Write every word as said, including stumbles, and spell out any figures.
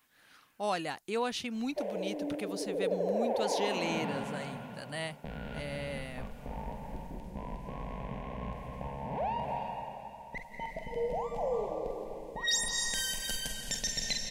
Olha, eu achei muito bonito porque você vê muito as geleiras ainda, né? É...